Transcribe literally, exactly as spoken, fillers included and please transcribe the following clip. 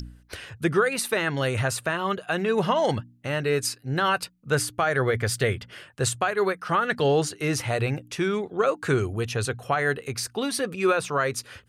The Grace family has found a new home, and it's not the Spiderwick estate. The Spiderwick Chronicles is heading to Roku, which has acquired exclusive U S rights